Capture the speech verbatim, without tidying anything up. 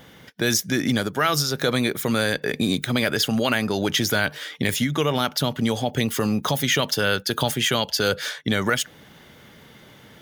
There's the, you know, the browsers are coming from a coming at this from one angle, which is that, you know, if you've got a laptop and you're hopping from coffee shop to, to coffee shop to, you know, restaurant